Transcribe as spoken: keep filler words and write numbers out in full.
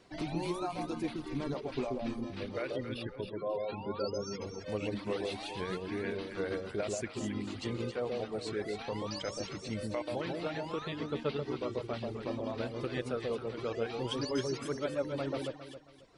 Gminami do tych mega popularnych. Najbardziej się podobało w tym wydaniu możliwość gry w klasyki. Dzięki temu mogę sobie wspomnieć czasy dzieciństwa. Moim zdaniem to nie tylko wtedy był bardzo fajnie wyplanowane. To nie cały do tego, możliwość zagrania w najlepsze.